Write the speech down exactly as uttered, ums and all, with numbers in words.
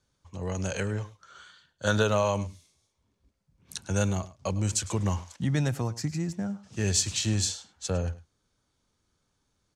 around that area. And then um, and then uh, I moved to Goodna. You've been there for like six years now? Yeah, six years. So